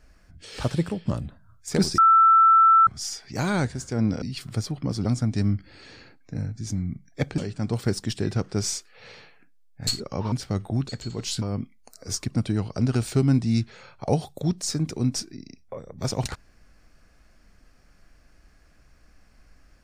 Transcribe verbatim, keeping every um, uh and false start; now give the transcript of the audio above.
Patrick Rothmann. Servus. Ja, Christian, ich versuche mal so langsam dem der, diesem Apple, weil ich dann doch festgestellt habe, dass ja, die arbeiten zwar gut, Apple Watch sind, aber es gibt natürlich auch andere Firmen, die auch gut sind und was auch